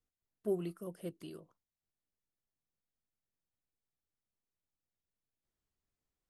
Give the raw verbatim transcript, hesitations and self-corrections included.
público objetivo.